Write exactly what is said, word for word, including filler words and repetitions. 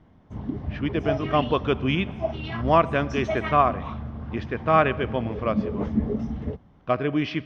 Și uite, pentru că am păcătuit, moartea încă este tare. Este tare pe pământ, fraților. Că a trebuit și